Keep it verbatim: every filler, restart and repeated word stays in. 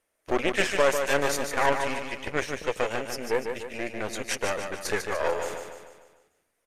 Politisch weist Anderson County die typischen Präferenzen ländlich gelegener Südstaatenbezirke auf.